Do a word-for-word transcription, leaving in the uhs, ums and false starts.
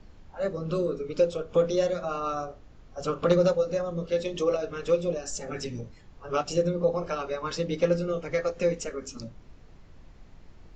আরে বন্ধু, তুমি তো চটপটি আর আহ, চটপটি কথা বলতে আমার মুখে হচ্ছে জল আস- মানে জল চলে আসছে আমার জিভে। আমি ভাবছি যে তুমি কখন খাওয়াবে, আমার সেই বিকেলের জন্য অপেক্ষা করতে ইচ্ছা করছে না।